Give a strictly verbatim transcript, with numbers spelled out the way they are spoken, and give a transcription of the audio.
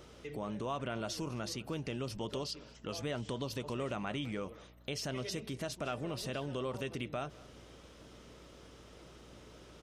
Cuando abran las urnas y cuenten los votos, los vean todos de color amarillo. Esa noche quizás para algunos será un dolor de tripa,